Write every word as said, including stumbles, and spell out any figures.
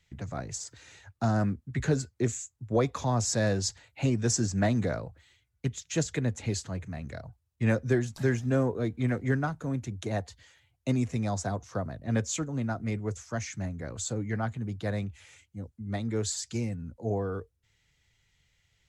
device. Um, because if White Claw says, hey, this is mango, it's just going to taste like mango. You know, there's there's no, like, you know, you're not going to get anything else out from it. And it's certainly not made with fresh mango. So you're not going to be getting, you know, mango skin or